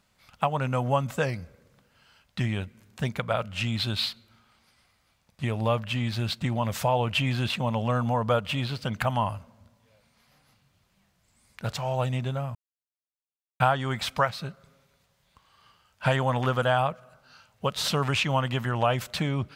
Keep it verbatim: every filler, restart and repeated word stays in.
I want to know one thing. Do you think about Jesus? Do you love Jesus? Do you want to follow Jesus? You want to learn more about Jesus? Then come on. That's all I need to know. How you express it, how you want to live it out, what service you want to give your life to,